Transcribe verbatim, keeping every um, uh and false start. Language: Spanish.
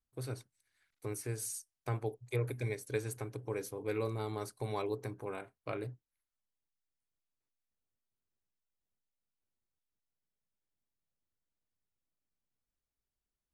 cosas. Entonces, tampoco quiero que te me estreses tanto por eso. Velo nada más como algo temporal, ¿vale?